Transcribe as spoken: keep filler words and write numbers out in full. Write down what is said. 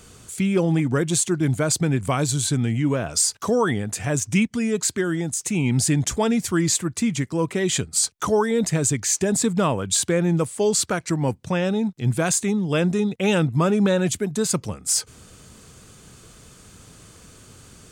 Fee-only registered investment advisors in the U S, Corient has deeply experienced teams in twenty-three strategic locations. Corient has extensive knowledge spanning the full spectrum of planning, investing, lending, and money management disciplines.